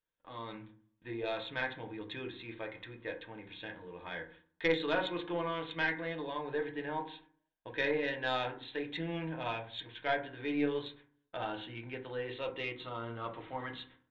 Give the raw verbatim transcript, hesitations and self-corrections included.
on the uh, Smacksmobile too to see if I could tweak that twenty percent a little higher. Okay, so that's what's going on in Smackland along with everything else. Okay, and uh, stay tuned, uh, subscribe to the videos uh, so you can get the latest updates on uh, performance.